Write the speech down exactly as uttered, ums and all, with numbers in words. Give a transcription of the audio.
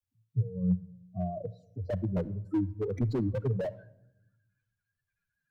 or uh, for some people like even three. But okay, so we're talking about